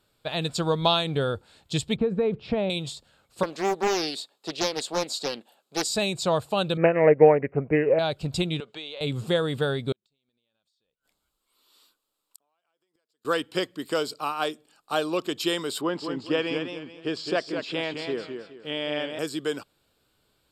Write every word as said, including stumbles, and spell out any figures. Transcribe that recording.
And it's a reminder, just because they've changed from Drew Brees to Jameis Winston, the Saints are fundamentally going to com- uh, continue to be a very, very good team in the N F C. Great pick, because I I look at Jameis Winston getting his second chance here. And has he been